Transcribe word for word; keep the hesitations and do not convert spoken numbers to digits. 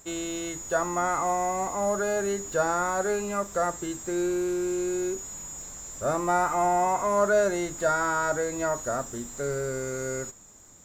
Chama ore ricare capite Chama ore ricare capite